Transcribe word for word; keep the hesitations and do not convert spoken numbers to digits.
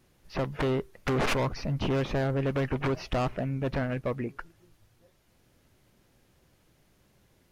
Subway, Toastbox and Cheers are available to both staff and the general public.